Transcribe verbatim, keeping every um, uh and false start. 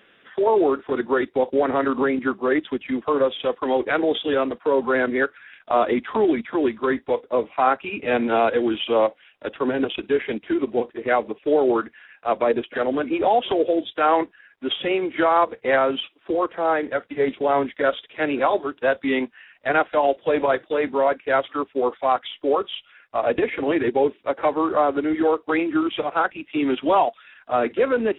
forward for the great book, one hundred Ranger Greats, which you've heard us uh, promote endlessly on the program here. Uh, a truly, truly great book of hockey, and uh, it was uh, a tremendous addition to the book to have the forward uh, by this gentleman. He also holds down the same job as four-time F D H Lounge guest Kenny Albert, that being N F L play-by-play broadcaster for Fox Sports. Uh, additionally, they both uh, cover uh, the New York Rangers uh, hockey team as well. Uh, given that